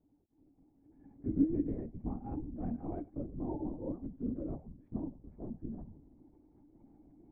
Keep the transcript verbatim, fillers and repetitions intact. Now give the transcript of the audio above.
Gewöhne dir etwa an, dein Arbeitsplatz sauber, ordentlich zu hinterlassen. Schnauze, Schwanz hinab.